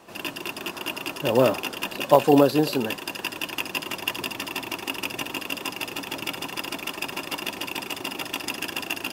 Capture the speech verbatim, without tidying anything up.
Oh wow, it's off almost instantly.